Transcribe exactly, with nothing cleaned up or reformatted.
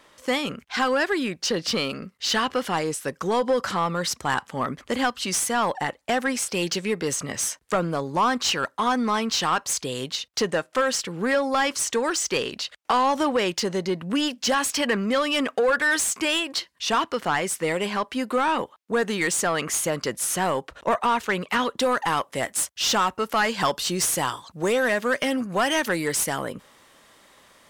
thing. However you cha-ching, Shopify is the global commerce platform that helps you sell at every stage of your business. From the launch your online shop stage to the first real-life store stage, all the way to the did we just hit a million orders stage, Shopify's there to help you grow. Whether you're selling scented soap or offering outdoor outfits, Shopify helps you sell wherever and whatever you're selling.